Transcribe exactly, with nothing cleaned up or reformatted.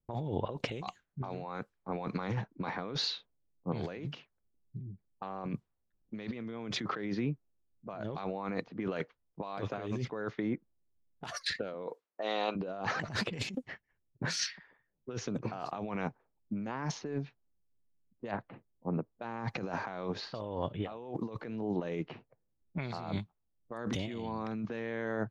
Oh, okay. I, I Hmm. want I want my my house on a Hmm. lake. Um, maybe I'm going too crazy, but Nope. I want it to be like Go five thousand crazy. square feet. So, and uh, Okay. listen, uh, I want a massive deck on the back of the house, Oh, yeah. overlooking the lake, um, Hmm. barbecue Dang. on there,